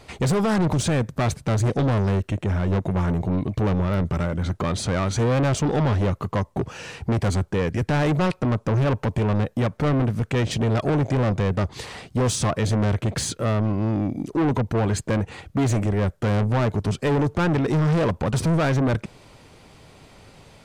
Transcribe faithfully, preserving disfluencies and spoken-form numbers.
Ja se on vähän niin kuin se, että päästetään siihen oman leikkikehään joku vähän niin kuin tulemaan ämpäräidensä kanssa. Ja se ei ole enää sun oma hiekkakakku, mitä sä teet. Ja tää ei välttämättä ole helppo tilanne. Ja Permanent Vacationilla oli tilanteita, jossa esimerkiksi äm, ulkopuolisten biisinkirjoittajien vaikutus ei ollut bändille ihan helppoa. Tästä on hyvä esimerkki.